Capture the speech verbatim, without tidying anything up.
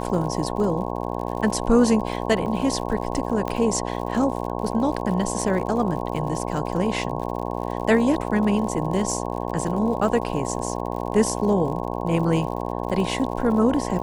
influence his will, and supposing that in his particular case health was not a necessary element in this calculation, there yet remains in this, as in all other cases, this law, namely, that he should promote his